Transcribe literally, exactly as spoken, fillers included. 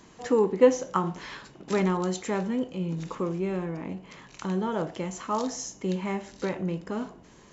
too because um when I was traveling in Korea right a lot of guest house they have bread maker